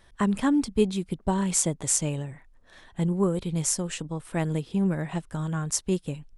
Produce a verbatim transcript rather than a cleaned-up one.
"I'm come to bid you goodbye," said the sailor, and would, in his sociable, friendly humor, have gone on speaking,